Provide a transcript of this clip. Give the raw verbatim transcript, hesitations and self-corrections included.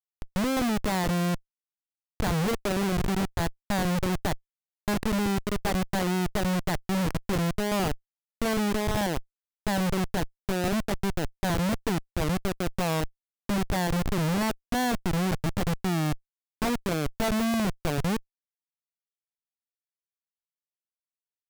เมื่อมีการสั่งให้ไปลงทุนกับทางบริษัทอาคนีประกันภัยจำกัดมหาชนก็แจ้งว่าทางบริษัทพร้อมปฏิบัติตามมติของกกต.ในการถึงนับหน้าสินไหลทันทีให้แก่เจ้าหนี้ของ